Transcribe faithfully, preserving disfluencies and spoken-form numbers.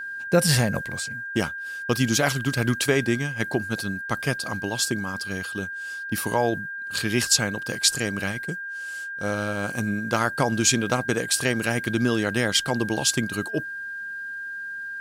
Dat is zijn oplossing. Ja, wat hij dus eigenlijk doet, hij doet twee dingen. Hij komt met een pakket aan belastingmaatregelen die vooral gericht zijn op de extreem rijken. Uh, en daar kan dus inderdaad bij de extreem rijken, de miljardairs, kan de belastingdruk op